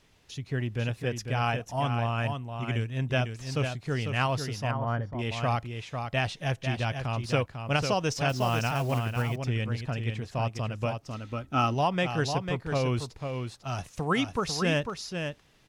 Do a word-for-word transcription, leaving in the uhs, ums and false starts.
Security Benefits, Security benefits Guide, guide online. online. You can do an in-depth, in-depth Social Security Social analysis, Security analysis online at b a schrock dash f g dot com. So when I saw this headline, I wanted to bring it to you and just kind of get your thoughts on it. But uh, lawmakers uh, have proposed uh, three percent